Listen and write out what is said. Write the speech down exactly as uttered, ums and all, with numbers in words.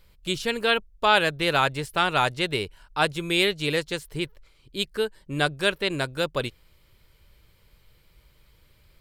किशनगढ़ भारत दे राजस्थान राज्य दे अजमेर जिले च स्थित इक नग्गर ते नग्गर परिशद